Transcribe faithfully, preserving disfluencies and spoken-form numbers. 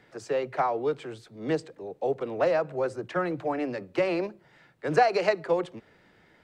To say Kyle Witzer's missed open layup was the turning point in the game. Gonzaga head coach